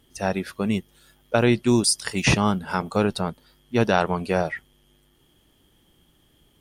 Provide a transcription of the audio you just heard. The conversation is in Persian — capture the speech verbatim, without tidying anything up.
تعریف کنید برای دوست، خویشان، همکارتان یا درمانگر.